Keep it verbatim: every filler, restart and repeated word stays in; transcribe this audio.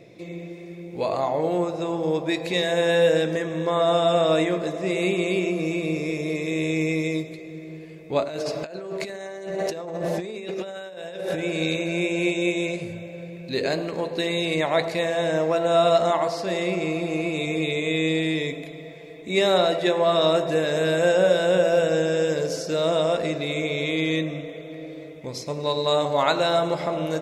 وأعوذ بك مما يؤذيك وأسألك التوفيق فيه لأن أطيعك ولا أعصيك يا جواد السائلين. وصلى الله على محمد